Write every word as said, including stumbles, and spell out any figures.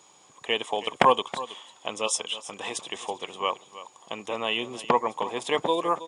create a folder product, and that's it, and the history folder as well. And then I use this program called History Uploader,